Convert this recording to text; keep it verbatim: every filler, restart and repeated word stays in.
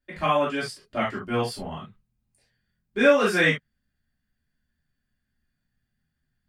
psychologist, Doctor Bill Swan. Bill is a